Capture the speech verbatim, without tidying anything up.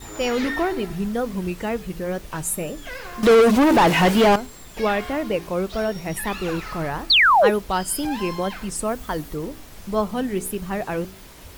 তেওঁলোকৰ বিভিন্ন ভূমিকাৰ ভিতৰত আছে দৌৰবোৰ বাধা দিয়া, কোৱাৰ্টাৰ বেকৰ ওপৰত হেঁচা প্ৰয়োগ কৰা আৰু পাছিং গেমত পিছৰ ফালটো বহল ৰিচিভাৰ আৰু